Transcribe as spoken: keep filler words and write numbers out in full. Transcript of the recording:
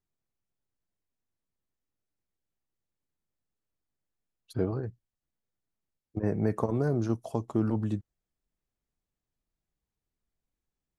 C'est vrai. Mais, mais quand même, je crois que l'oubli